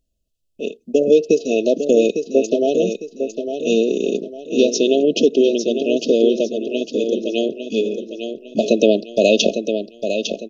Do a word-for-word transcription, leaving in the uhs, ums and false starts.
Eh, dos veces en el lapso de dos semanas, dos semanas eh, y hace no mucho tuve un encontronazo de vuelta con un ocho de terminó eh, bastante mal, para hecho bastante mal, para hecho bastante